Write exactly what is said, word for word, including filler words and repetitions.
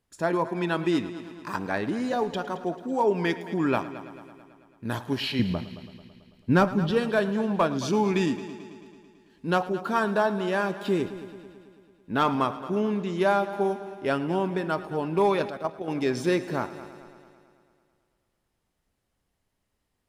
Mstari wa kumi na mbili, angalia utakapokuwa umekula na kushiba na kujenga nyumba nzuri na kukaa ndani yake, na makundi yako ya ng'ombe na kondoo yatakapoongezeka,